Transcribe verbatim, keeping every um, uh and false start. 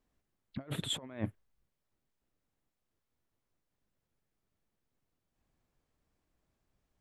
ألف وتسعمية.